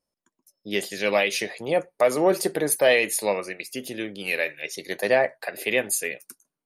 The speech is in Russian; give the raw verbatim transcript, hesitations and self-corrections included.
Если желающих нет, позвольте предоставить слово заместителю Генерального секретаря Конференции.